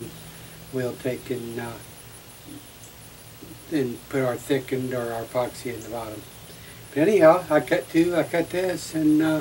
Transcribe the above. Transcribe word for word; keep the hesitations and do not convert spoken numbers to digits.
we'll take and, uh, and put our thickened or our epoxy in the bottom. But anyhow, I cut two, I cut this, and uh,